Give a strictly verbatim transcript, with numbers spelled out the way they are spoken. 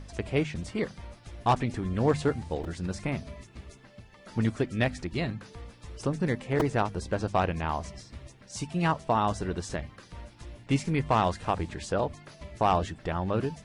specifications here, opting to ignore certain folders in the scan. When you click Next again, SlimCleaner carries out the specified analysis, seeking out files that are the same. These can be files copied yourself, files you've downloaded,